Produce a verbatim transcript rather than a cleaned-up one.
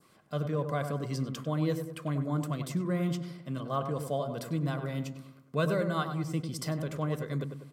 Other people probably feel that he's in the twentieth, twenty-one, twenty-two range, and then a lot of people fall in between that range. Whether or not you think he's tenth or twentieth or in,